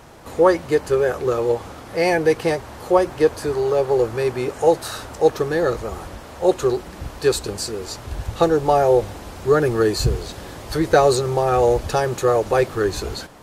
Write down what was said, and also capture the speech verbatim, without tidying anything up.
quite get to that level, and they can't quite get to the level of maybe ult ultra marathon, ultra distances, one hundred mile running races, three thousand mile time trial bike races.